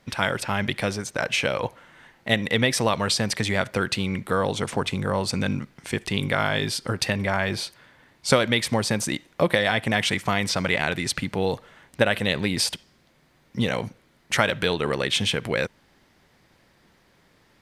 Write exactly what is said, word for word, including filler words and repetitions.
entire time because it's that show. And it makes a lot more sense because you have thirteen girls or fourteen girls and then fifteen guys or ten guys. So it makes more sense that, okay, I can actually find somebody out of these people that I can at least, you know, try to build a relationship with.